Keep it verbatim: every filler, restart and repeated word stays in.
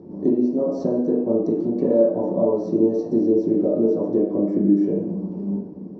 It is not centred on taking care of our senior citizens regardless of their contribution.